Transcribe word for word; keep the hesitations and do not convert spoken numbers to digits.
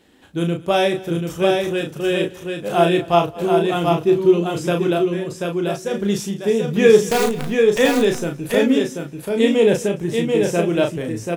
de ne pas être de très, très, très, très, aller partout, aller inviter tout le monde, ça vous la, ça vous la simplicité. Dieu, Dieu aime les simples familles, aimer la simplicité, ça vous la peine.